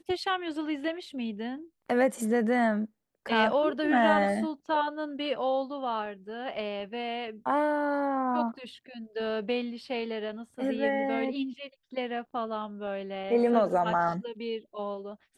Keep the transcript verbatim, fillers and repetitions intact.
Muhteşem Yüzyıl'ı izlemiş miydin? Evet izledim. Ee, Katil Orada Hürrem mi? Sultan'ın bir oğlu vardı ee, ve Aa, çok düşkündü belli şeylere, nasıl diyeyim, böyle evet. inceliklere falan, böyle Selim o sarı zaman. saçlı bir oğlu.